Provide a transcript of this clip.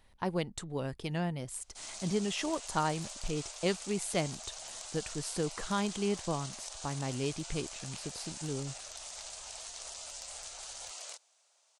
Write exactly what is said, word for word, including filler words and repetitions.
I went to work in earnest, and in a short time paid every cent that was so kindly advanced by my lady patrons of Saint Leu.